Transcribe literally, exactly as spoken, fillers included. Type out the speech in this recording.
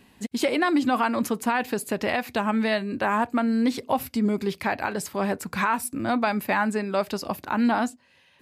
Ich erinnere mich noch an unsere Zeit fürs Z D F, da haben wir, da hat man nicht oft die Möglichkeit, alles vorher zu casten, ne? Beim Fernsehen läuft das oft anders.